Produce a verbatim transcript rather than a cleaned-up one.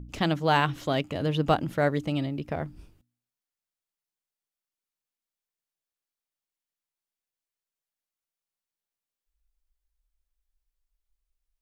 kind of laugh like uh, there's a button for everything in IndyCar.